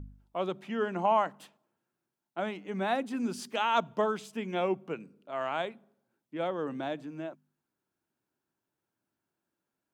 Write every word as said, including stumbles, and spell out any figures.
are the pure in heart. I mean, imagine the sky bursting open, all right? You ever imagine that?